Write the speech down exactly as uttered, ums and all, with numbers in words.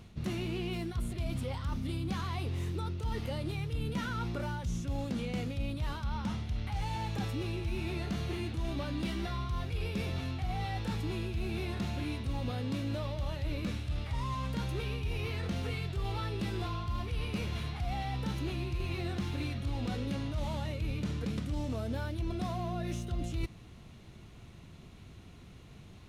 Ты на свете обвиняй, но только не меня, прошу, не меня. Этот мир придуман не нами, этот мир придуман не мной. Этот мир придуман не нами, этот мир придуман не мной. Придумано не мной, что мчит.